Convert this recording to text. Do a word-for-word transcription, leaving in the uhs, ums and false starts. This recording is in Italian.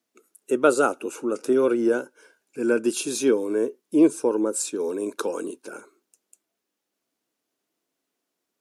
è basato sulla teoria della decisione informazione incognita.